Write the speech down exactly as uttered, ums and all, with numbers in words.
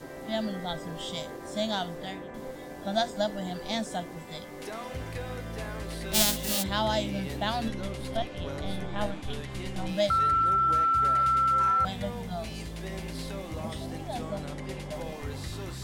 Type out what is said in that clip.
Family was on some shit, saying I was dirty, cause I slept with him and sucked his dick. And asking how I even found it sucking and how it tasted on bed. Wait, look at those.